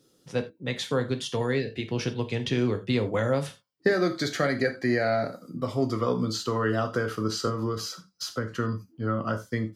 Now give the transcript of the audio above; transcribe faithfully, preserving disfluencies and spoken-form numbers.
that makes for a good story that people should look into or be aware of? Yeah, look, just trying to get the uh, the whole development story out there for the serverless spectrum. You know, I think